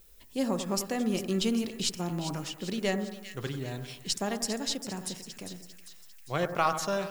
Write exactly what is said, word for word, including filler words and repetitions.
Jehož hostem je inženýr Ištván Módos. Dobrý den. Dobrý den. Ištvane, co je vaše práce v IKEM? Moje práce